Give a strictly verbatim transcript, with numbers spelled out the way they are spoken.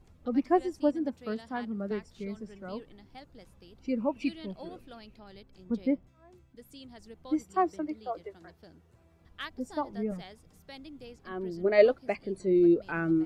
But Like because you have this seen in wasn't the the trailer, first time her had mother Max experienced shown a stroke, Ranveer in a helpless state she had hoped she'd due to an pull through. overflowing toilet in But jail. this time, The scene has this reportedly time been something felt deleted from the different. film. Actor This felt Sanjay Dutt real. says spending days in Um, prison when I broke look his back leg but into made him um,